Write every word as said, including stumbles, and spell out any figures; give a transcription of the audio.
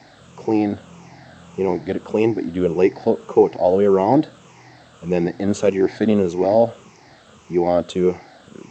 clean, you don't get it clean, but you do a light coat all the way around. And then the inside of your fitting as well, you want to